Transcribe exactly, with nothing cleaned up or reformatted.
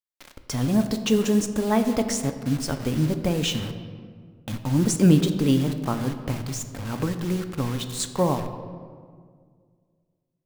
telling of the children's delighted acceptance of the invitation, and almost immediately had followed Patty's elaborately flourished scrawl.